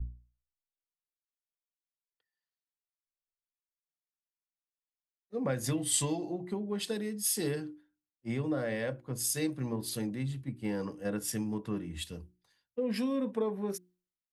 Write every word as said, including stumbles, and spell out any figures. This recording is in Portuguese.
Não, mas eu sou o que eu gostaria de ser. Eu, na época, sempre meu sonho desde pequeno era ser motorista. Eu juro pra você.